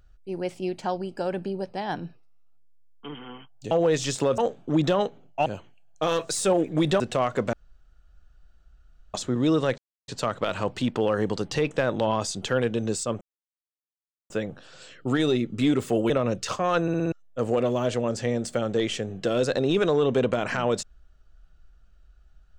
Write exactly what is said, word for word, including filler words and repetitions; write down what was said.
be with you till we go to be with them. Mm-hmm. Yeah. Always just love. Oh, we don't. Yeah. Um. So we don't talk about. We really like to talk about how people are able to take that loss and turn it into something really beautiful. We hit on a ton of what Elijah Wan's Hands Foundation does, and even a little bit about how it's